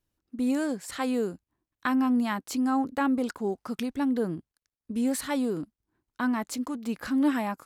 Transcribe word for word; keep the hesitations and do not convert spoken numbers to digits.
बेयो सायो। आं आंनि आथिंआव डामबेलखौ खोख्लैफ्लांदों, बेयो सायो। आं आथिंखौ दिखांनो हाया।